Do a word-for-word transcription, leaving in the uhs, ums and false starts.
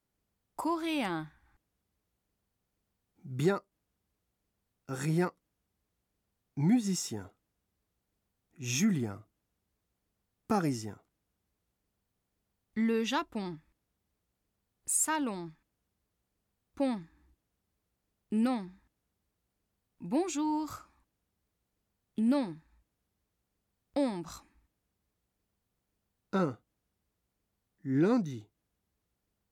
Coréen. Bien. Rien. Musicien. Julien. Parisien. Le Japon. Salon. Pont. Non. Bonjour. Non. Ombre. un. Lundi.